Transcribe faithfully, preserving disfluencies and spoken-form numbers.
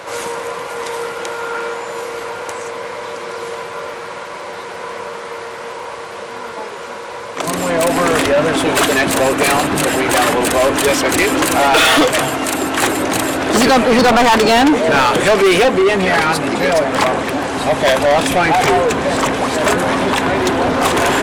One way over or the other so we get the next boat down. We'll bring down a little boat. Yes, I do. Uh, Is he going? Is he going back out again? No, he'll be he'll be in here on the trailer. Okay, well that's fine too.